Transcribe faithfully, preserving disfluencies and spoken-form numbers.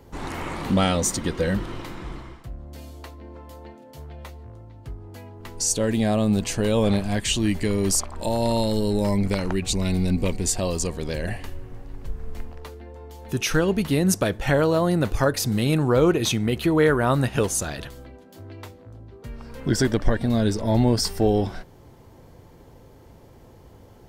miles to get there. Starting out on the trail, and it actually goes all along that ridgeline, and then Bumpass Hell is over there. The trail begins by paralleling the park's main road as you make your way around the hillside. Looks like the parking lot is almost full.